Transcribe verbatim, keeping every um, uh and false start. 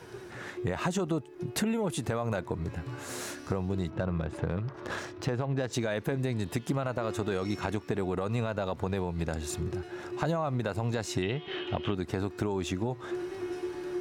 예, 하셔도 틀림없이 대박 날 겁니다. 그런 분이 있다는 말씀. 재성자 씨가 에프엠 댕진 듣기만 하다가 저도 여기 가족 되려고 러닝하다가 보내봅니다 하셨습니다. 환영합니다, 성자 씨. 앞으로도 계속 들어오시고